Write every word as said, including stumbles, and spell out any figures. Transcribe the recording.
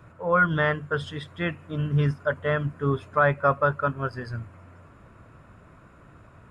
Old Man persisted in his attempt to strike up a conversation.